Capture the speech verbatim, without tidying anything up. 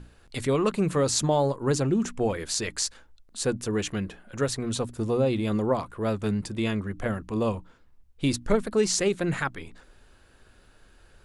"If you're looking for a small, resolute boy of six," said Sir Richmond, addressing himself to the lady on the rock rather than to the angry parent below, "he's perfectly safe and happy.